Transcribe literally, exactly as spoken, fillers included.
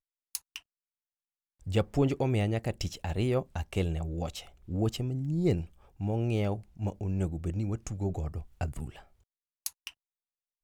Japuonj omiya nyaka tich ariyo akelne wuoche. Wuoche manyien mong'iew ma onego bed ni watugo godo adhula.